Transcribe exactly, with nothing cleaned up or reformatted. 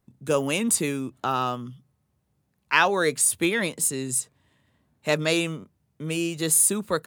go into, um, our experiences have made me just super